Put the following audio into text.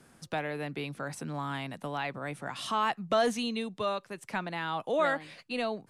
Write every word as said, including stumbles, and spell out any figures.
It's better than being first in line at the library for a hot, buzzy new book that's coming out. Or, really? you know,